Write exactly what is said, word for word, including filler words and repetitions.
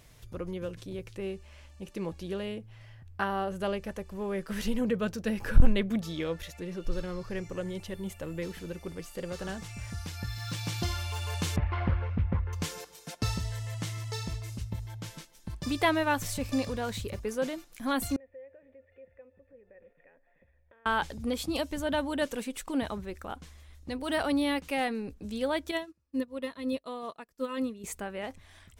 podobně velký, jak ty, jak ty motýly. A zdaleka takovou jako veřejnou debatu to jako nebudí, jo, přestože jsou to tady mimochodem podle mě černé stavby už od roku dva tisíce devatenáct. Vítáme vás všechny u další epizody. Hlásíme se jako vždycky z kampusu Hybernická. A dnešní epizoda bude trošičku neobvyklá. Nebude o nějakém výletě, nebude ani o aktuální výstavě.